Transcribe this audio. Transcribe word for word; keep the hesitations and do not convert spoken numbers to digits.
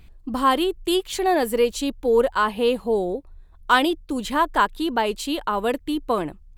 भारी तीक्ष्ण नजरेची पोर आहे हो आणि तुझ्या काकीबायची आवडती पण.